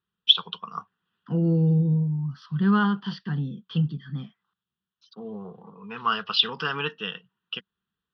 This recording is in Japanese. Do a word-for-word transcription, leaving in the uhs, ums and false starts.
したことかな。おお、それは確かに転機だね。そうね、まあ、やっぱ仕事辞めるって、け